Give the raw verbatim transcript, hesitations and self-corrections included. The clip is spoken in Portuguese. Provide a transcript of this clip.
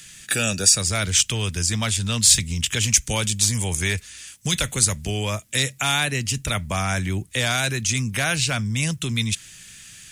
essas áreas todas, imaginando o seguinte, que a gente pode desenvolver muita coisa boa, é a área de trabalho, é a área de engajamento ministerial.